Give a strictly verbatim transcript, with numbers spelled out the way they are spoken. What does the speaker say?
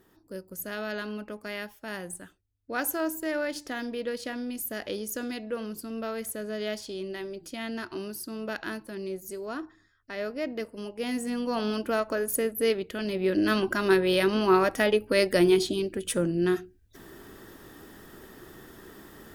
kwe kusaabala mmotoka ya Faaza. Wasooseewo ekitambiro kya mmisa ekisomeddwa omusumba w'essaza lya Kirinda Mityana omusumba Anthony Ziwa ayogedde ku mugenzi ng'omuntu akozesezza ebitone byonna Mukama bye yamuwa awatali kweganya kintu kyonna.